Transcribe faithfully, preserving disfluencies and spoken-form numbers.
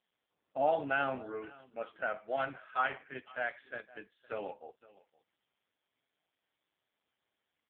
All noun roots must have one high-pitch accented syllable.